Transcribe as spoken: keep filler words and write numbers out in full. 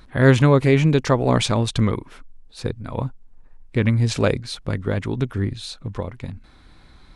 "There's no occasion to trouble ourselves to move," said Noah, getting his legs by gradual degrees abroad again.